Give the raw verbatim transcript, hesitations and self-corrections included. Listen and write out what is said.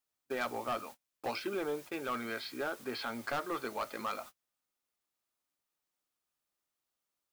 de abogado, posiblemente en la Universidad de San Carlos de Guatemala.